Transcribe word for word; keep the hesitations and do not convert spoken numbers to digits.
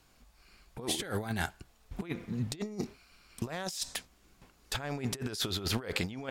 Well, sure, why not? Wait, didn't last time we did this was with Rick, and you went